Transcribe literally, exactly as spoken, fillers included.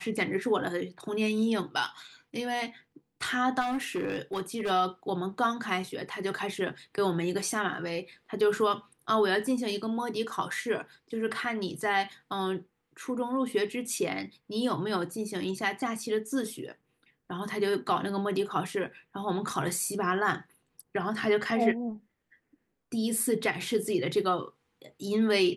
是简直是我的童年阴影吧，因为他当时我记着我们刚开学，他就开始给我们一个下马威，他就说啊，我要进行一个摸底考试，就是看你在嗯初中入学之前，你有没有进行一下假期的自学。然后他就搞那个摸底考试，然后我们考了稀巴烂，然后他就开始第一次展示自己的这个淫威，